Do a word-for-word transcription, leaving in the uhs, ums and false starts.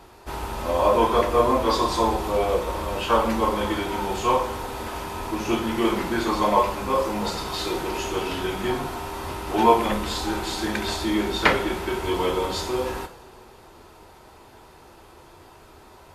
Advokatlardan kasatsалық шағымдарына келетін болсақ, көрсетілген бес азаматтың да қылмыстық ісі дұрыс дәрежеленген, олардың істеген іс-әрекеттеріне байланысты